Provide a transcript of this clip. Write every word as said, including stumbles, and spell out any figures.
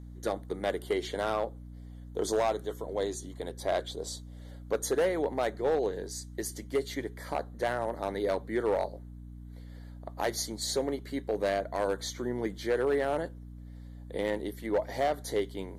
dump the medication out. There's a lot of different ways that you can attach this. But today what my goal is, is to get you to cut down on the albuterol. I've seen so many people that are extremely jittery on it, and if you have taken